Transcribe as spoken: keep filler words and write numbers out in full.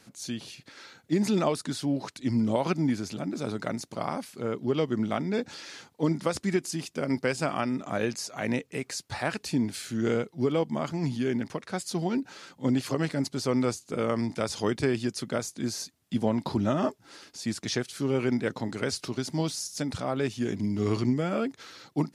hat sich Inseln ausgesucht im Norden dieses Landes, also ganz brav, äh, Urlaub im Lande. Und was bietet sich dann besser an, als eine Expertin für Urlaub machen hier in den Podcast zu holen? Und ich freue mich ganz besonders, ähm, dass heute hier zu Gast ist Yvonne Coulin. Sie ist Geschäftsführerin der Kongress Tourismuszentrale hier in Nürnberg und